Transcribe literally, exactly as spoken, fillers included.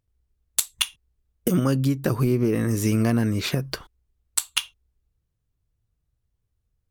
emwe giitaho ibiri nizingana n'ishatu.